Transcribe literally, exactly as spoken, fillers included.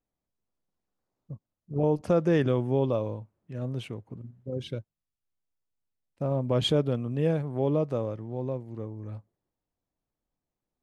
Volta değil o, Vola o. Yanlış okudum. Başa. Tamam, başa döndüm. Niye? Vola da var. Vola vura vura.